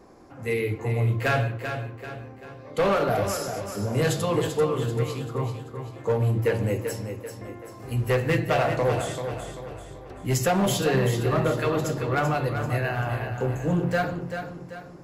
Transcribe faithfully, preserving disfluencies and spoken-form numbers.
de comunicar todas las comunidades, todos los pueblos de México con Internet. Internet para todos. Y estamos eh, llevando a cabo este programa de manera conjunta